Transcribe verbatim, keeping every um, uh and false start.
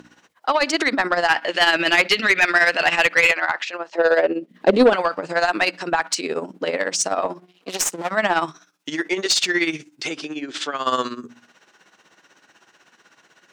Oh, I did remember that them, and I did remember that I had a great interaction with her, and I do want to work with her. That might come back to you later, so you just never know. Your industry taking you from